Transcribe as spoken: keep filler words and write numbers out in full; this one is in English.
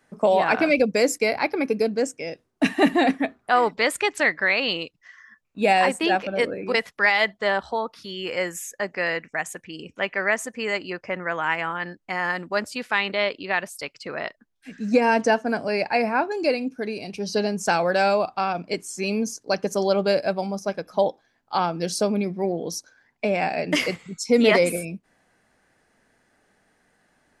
Cool. Yeah. I can make a biscuit. I can make a good biscuit. Oh, biscuits are great. Yes, I think definitely. It, with bread, the whole key is a good recipe, like a recipe that you can rely on. And once you find it, you got to stick to it. Yeah, definitely. I have been getting pretty interested in sourdough. Um, it seems like it's a little bit of almost like a cult. Um, there's so many rules and it's intimidating. Yes.